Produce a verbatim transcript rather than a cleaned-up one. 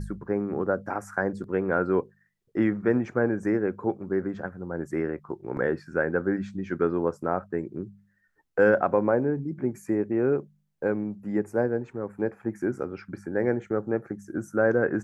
zu bringen oder das reinzubringen. Also, wenn ich meine Serie gucken will, will ich einfach nur meine Serie gucken, um ehrlich zu sein. Da will ich nicht über sowas nachdenken. Äh, aber meine Lieblingsserie, ähm, die jetzt leider nicht mehr auf Netflix ist, also schon ein bisschen länger nicht mehr auf Netflix ist, leider, ist